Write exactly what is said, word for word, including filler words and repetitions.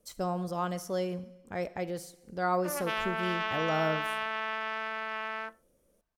films, honestly. I, I just, they're always so kooky. I love